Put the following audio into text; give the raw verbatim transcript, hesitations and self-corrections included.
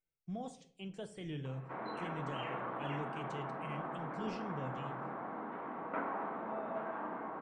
Most intracellular clamidia are located in an inclusion body